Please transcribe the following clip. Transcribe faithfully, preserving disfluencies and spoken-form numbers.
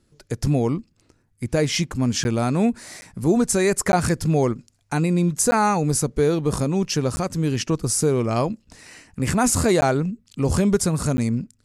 אתמול, איתי שיקמן שלנו, והוא מצייץ כך אתמול. אני נמצא, הוא מספר, בחנות של אחת מרשתות הסלולר. נכנס חייל, לוחם בצנחנים,